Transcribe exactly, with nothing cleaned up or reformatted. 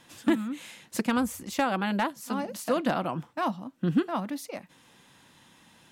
Mm. Så kan man köra med den där, så, ja, så dör de. Jaha, mm-hmm. ja du ser.